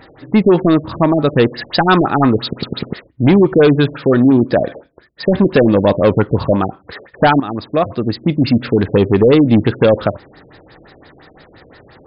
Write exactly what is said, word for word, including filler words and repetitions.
De titel van het programma dat heet Samen aan de slag. Nieuwe keuzes voor een nieuwe tijd. Zeg meteen wel wat over het programma. Samen aan de slag, dat is typisch iets voor de V V D die zichzelf gaat